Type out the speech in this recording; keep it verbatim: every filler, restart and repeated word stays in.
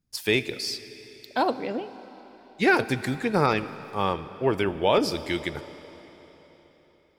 It's Vegas. Oh, really? Yeah, the Guggenheim, um, or there was a Guggenheim